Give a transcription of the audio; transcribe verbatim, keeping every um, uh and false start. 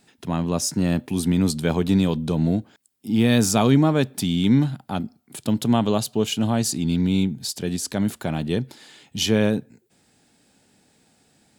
to máme vlastne plus minus dve hodiny od domu. Je zaujímavé tým, a v tomto má veľa spoločného aj s inými strediskami v Kanade, že